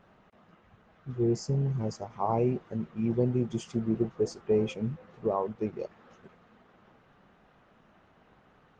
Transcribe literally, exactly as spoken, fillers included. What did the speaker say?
Racing has a high and evenly distributed precipitation throughout the year.